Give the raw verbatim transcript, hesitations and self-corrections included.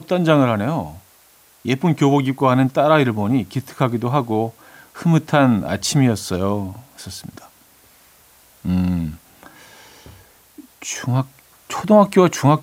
단장을 하네요. 예쁜 교복 입고 하는 딸아이를 보니 기특하기도 하고 흐뭇한 아침이었어요. 했었습니다. 음, 중학, 초등학교와 중학교